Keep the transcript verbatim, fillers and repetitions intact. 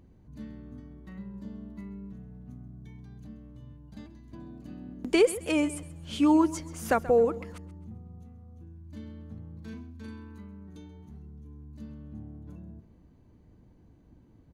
This is huge support.